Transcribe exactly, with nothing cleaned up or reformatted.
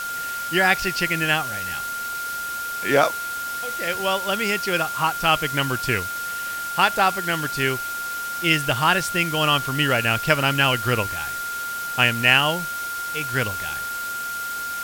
You're actually chickening out right now. Yep. Okay, well, let me hit you with a hot topic number two. Hot topic number two is the hottest thing going on for me right now. Kevin, I'm now a griddle guy. I am now a griddle guy.